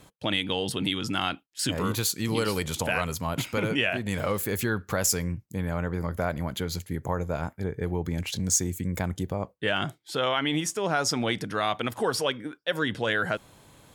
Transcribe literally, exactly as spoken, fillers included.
plenty of goals when he was not super. Yeah, you just you literally just don't fat. run as much. But it, yeah. you know, if, if you're pressing, you know, and everything like that, and you want Joseph to be a part of that, it, it will be interesting to see if he can kind of keep up. Yeah. So I mean, he still has some weight to drop, and of course, like every player has